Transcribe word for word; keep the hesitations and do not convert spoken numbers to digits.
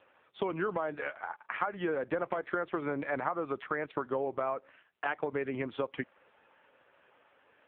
So in your mind, how do you identify transfers, and, and how does a transfer go about acclimating himself to